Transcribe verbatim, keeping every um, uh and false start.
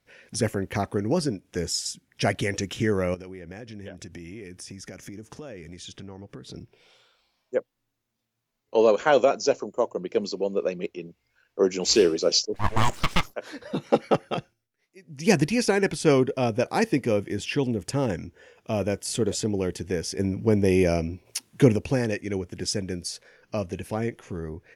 Zefram Cochrane wasn't this gigantic hero that we imagine him yeah. to be. It's he's got feet of clay, and he's just a normal person. Yep. Although how that Zefram Cochrane becomes the one that they meet in original series, I still. Yeah, the D S nine episode uh, that I think of is Children of Time. Uh, that's sort of similar to this. And when they um, go to the planet, you know, with the descendants of the Defiant crew,